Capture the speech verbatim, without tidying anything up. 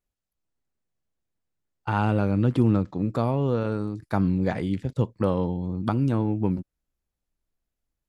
À là nói chung là cũng có ờ, cầm gậy phép thuật đồ bắn nhau bùm.